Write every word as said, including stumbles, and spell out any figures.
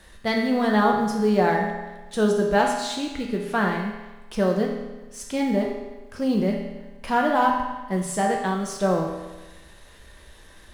Then he went out into the yard, chose the best sheep he could find, killed it, skinned it, cleaned it, cut it up, and set it on the stove.